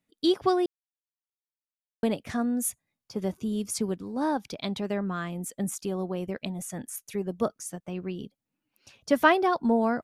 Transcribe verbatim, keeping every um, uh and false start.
Equally, when it comes to the thieves who would love to enter their minds and steal away their innocence through the books that they read. To find out more